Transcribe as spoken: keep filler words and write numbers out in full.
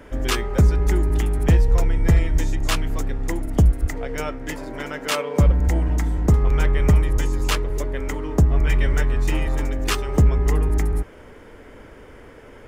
Big, that's a Tukey. Bitch call me names, bitch, she call me fucking Pookie. I got bitches, man, I got a lot of poodles. I'm macking on these bitches like a fucking noodle. I'm making mac and cheese in the kitchen with my girdle.